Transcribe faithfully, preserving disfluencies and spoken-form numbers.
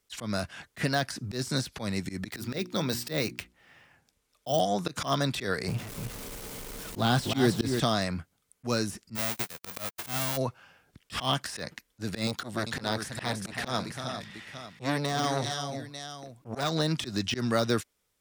from a Canucks business point of view, because make no mistake, all the commentary last, last year at this year. time was negative about how toxic the Vancouver Canucks had become. become. You're now, you're now well into the Jim Rutherford